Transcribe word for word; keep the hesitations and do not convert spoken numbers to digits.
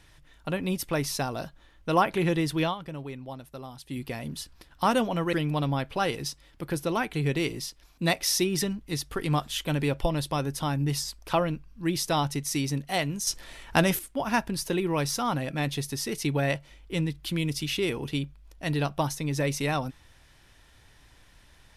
I don't need to play Salah. The likelihood is we are going to win one of the last few games. I don't want to bring one of my players because the likelihood is next season is pretty much going to be upon us by the time this current restarted season ends. And if what happens to Leroy Sané at Manchester City, where in the Community Shield he ended up busting his A C L and